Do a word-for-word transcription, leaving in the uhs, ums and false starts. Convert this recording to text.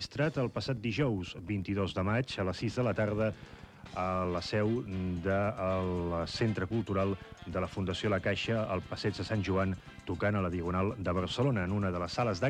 registrat el passat dijous, vint-i-dos de maig, a les sis de la tarda, a la seu del Centre Cultural de la Fundació La Caixa, al Passeig de Sant Joan, tocant a la Diagonal de Barcelona, en una de les sales d'actes